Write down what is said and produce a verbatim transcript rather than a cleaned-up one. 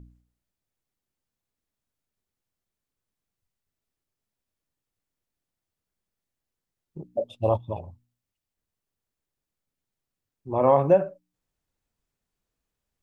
بصراحة مرة واحدة.